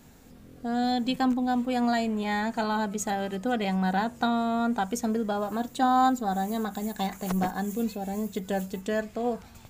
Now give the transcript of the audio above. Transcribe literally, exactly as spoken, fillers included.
E, di kampung-kampung yang lainnya kalau habis sahur itu ada yang maraton tapi sambil bawa mercon, suaranya makanya kayak tembakan pun suaranya jedar-jedar tuh.